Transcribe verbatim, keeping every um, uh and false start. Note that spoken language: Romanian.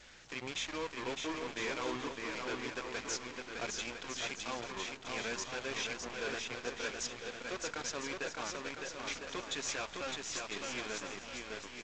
Trimișilor locul unde erau lucruri de mii de preț, argintul și aurul, mirezmele și undele și de preț, toată casa lui de ară și tot ce se află în scheriile lui.